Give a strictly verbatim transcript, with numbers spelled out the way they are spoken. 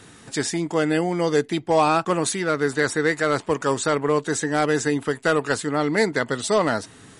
H cinco N uno de tipo A, conocida desde hace décadas por causar brotes en aves e infectar ocasionalmente a personas.